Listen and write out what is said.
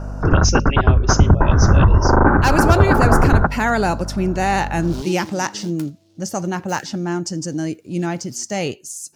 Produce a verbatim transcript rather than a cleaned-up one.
That's certainly how it was seen by outsiders. I was wondering if there was kind of parallel between there and the Appalachian, the Southern Appalachian Mountains in the United States.